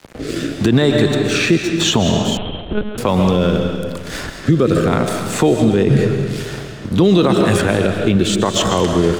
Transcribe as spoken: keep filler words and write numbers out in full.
De Naked Shit Songs van uh, Hubert de Graaf. Volgende week donderdag en vrijdag in de Stad Schouwburg